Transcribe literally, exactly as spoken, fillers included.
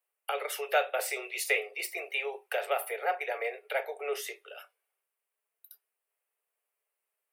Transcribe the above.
El resultat va ser un disseny distintiu que es va fer ràpidament recognoscible.